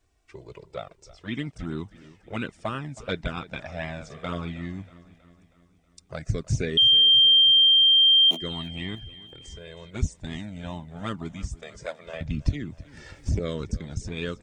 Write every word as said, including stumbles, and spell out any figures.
little dots. It's reading through. When it finds a dot that has a value, like let's say, go in here and say, when this thing, you know, remember these things have an I D too. So it's going to say, okay,